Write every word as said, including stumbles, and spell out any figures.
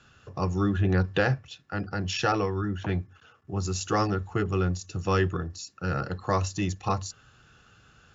of routing at depth, and, and shallow routing was a strong equivalent to vibrance uh, across these pots.